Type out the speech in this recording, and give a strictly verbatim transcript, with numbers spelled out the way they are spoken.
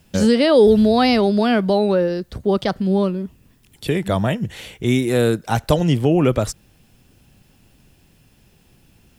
Je dirais au moins, au moins un bon euh, trois quatre mois. Là. OK, quand même. Et euh, à ton niveau, là, parce